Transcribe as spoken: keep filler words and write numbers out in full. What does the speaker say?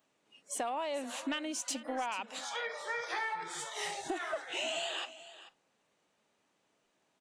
So I have managed to grab